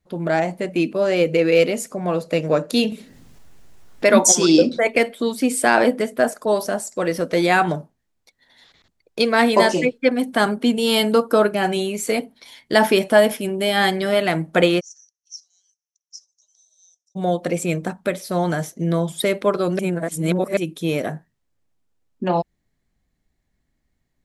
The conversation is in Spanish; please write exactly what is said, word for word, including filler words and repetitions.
acostumbrada a este tipo de deberes como los tengo aquí. Pero como yo Sí, sé que tú sí sabes de estas cosas, por eso te llamo. ok. Imagínate que me están pidiendo que organice la fiesta de fin de año de la empresa, como trescientas personas. No sé por dónde ni siquiera. No,